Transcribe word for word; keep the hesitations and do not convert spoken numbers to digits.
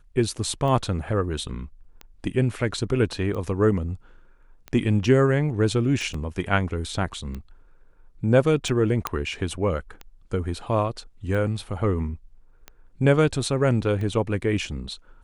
is the Spartan heroism, the inflexibility of the Roman, the enduring resolution of the Anglo-Saxon, never to relinquish his work, though his heart yearns for home, never to surrender his obligations,